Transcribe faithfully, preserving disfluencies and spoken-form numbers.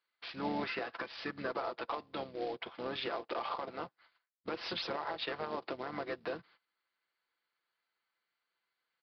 فلوس يا هتكسبنا بقى تقدم وتكنولوجيا او تأخرنا، بس بصراحة شايفها نقطة مهمة جدا.